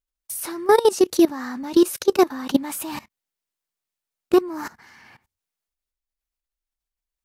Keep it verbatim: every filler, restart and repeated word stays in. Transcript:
寒い時期はあまり好きではありません。でも、